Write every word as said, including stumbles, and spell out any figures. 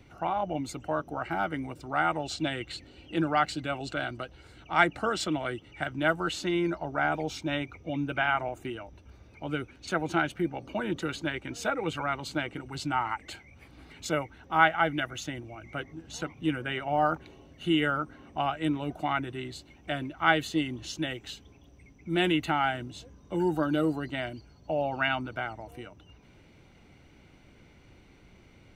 problems the park were having with rattlesnakes in the Rocks of Devil's Den. But I personally have never seen a rattlesnake on the battlefield. Although several times people pointed to a snake and said it was a rattlesnake, and it was not. So I, I've never seen one. But so, you know, they are here uh, in low quantities, and I've seen snakes many times over and over again all around the battlefield.